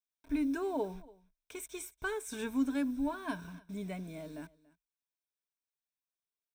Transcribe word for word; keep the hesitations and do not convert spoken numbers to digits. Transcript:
Plus d'eau. Qu'est-ce qui se passe? Je voudrais boire, dit Daniel.